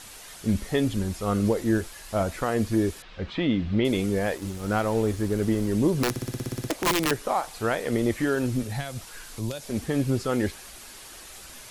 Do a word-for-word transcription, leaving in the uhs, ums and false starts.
impingements on what you're uh, trying to achieve, meaning that, you know, not only is it going to be in your movement, but in your thoughts, right? I mean, if you're in, have less impingements on your